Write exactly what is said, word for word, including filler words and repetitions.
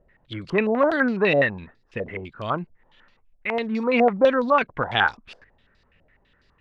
"You can learn then," said Hacon, "and you may have better luck, perhaps."